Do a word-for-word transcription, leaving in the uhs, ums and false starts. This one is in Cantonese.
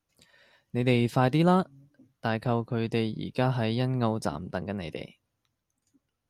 你哋快啲啦!大舅佢哋而家喺欣澳站等緊你哋